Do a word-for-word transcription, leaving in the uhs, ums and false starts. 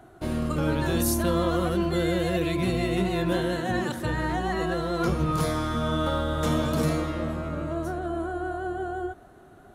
Kürdistan mergime